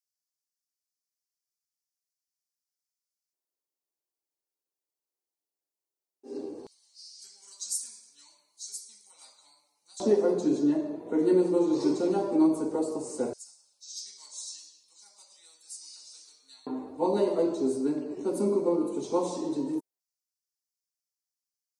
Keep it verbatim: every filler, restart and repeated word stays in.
W naszej ojczyźnie pragniemy złożyć życzenia płynące prosto z serca. Życzliwości, ducha patriotyzmu każdego dnia, wolnej ojczyzny, szacunku wobec przeszłości i dziedzictwa.